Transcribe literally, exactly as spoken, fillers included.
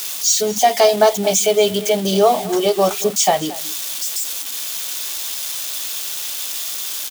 Zuntzak hainbat mesede egiten dio gure gorputzari.